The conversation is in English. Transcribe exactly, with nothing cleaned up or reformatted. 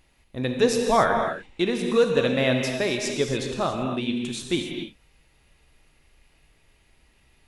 And in this part, it is good that a man's face give his tongue leave to speak.